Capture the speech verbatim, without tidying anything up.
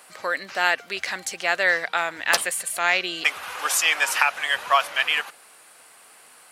Important that we come together um, as a society. We're seeing this happening across many different